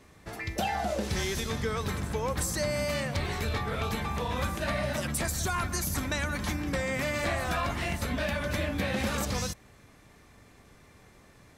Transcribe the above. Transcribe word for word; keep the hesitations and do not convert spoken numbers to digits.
Hey, little girl looking for a sale. Hey, little girl looking for a sale. Test drive this American man. Test drive this American man.